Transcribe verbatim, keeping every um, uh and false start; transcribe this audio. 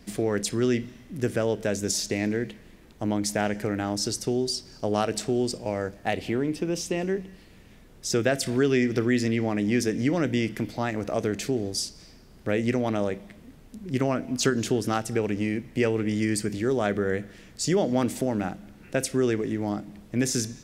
For it's really developed as the standard amongst data code analysis tools. A lot of tools are adhering to this standard. So that's really the reason you want to use it. You want to be compliant with other tools, right? You don't want to like, you don't want certain tools not to be able to use, be able to be used with your library. So you want one format. That's really what you want. And this is